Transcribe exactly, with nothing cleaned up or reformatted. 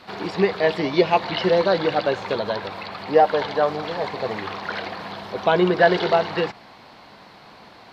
इसमें ऐसे ये हाथ पीछे रहेगा, ये हाथ ऐसे चला जाएगा, ये आप ऐसे जाओगे ऐसे करेंगे और पानी में जाने के बाद